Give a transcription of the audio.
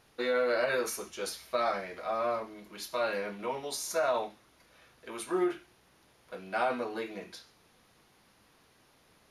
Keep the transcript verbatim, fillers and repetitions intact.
Yeah, Alice looked just fine. Um, we spotted an abnormal cell. It was rude, but non-malignant.